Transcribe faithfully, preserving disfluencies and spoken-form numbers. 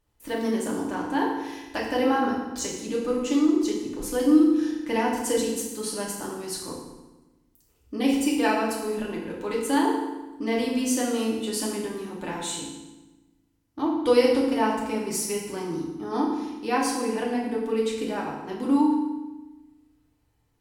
extrémně nezamotáte, tak tady máme třetí doporučení, třetí poslední, krátce říct to své stanovisko. Nechci dávat svůj hrnek do police, nelíbí se mi, že se mi do něho práší. No, to je to krátké vysvětlení. No. Já svůj hrnek do poličky dávat nebudu,